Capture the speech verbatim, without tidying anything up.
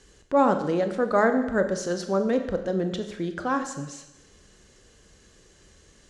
Broadly, and for garden purposes, one may put them into three classes.